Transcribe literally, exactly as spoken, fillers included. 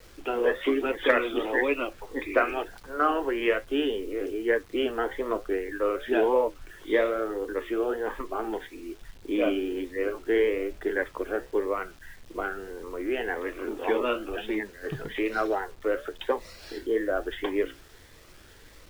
Enhorabuena, porque... estamos, no, y a ti, y a ti, Máximo, que lo sigo, ya, ya lo sigo, vamos, y, y veo que, que las cosas pues van van muy bien, a ver, funcionando, sí, eso sí, no van perfecto, y a ver si Dios